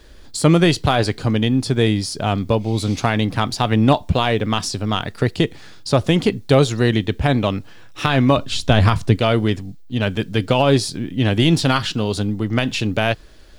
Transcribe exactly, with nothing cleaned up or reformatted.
Some of these players are coming into these um, bubbles and training camps having not played a massive amount of cricket. So I think it does really depend on how much they have to go with, you know, the, the guys, you know, the internationals, and we've mentioned Bear.